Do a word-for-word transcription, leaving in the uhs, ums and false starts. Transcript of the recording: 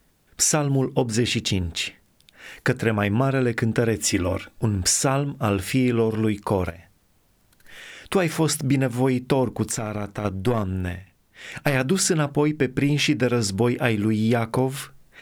Psalmul optzeci și cinci. Către mai marele cântăreților, un psalm al fiilor lui Core. Tu ai fost binevoitor cu țara ta, Doamne, ai adus înapoi pe prinșii de război ai lui Iacov,